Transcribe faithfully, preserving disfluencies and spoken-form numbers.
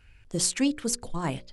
The street was quiet.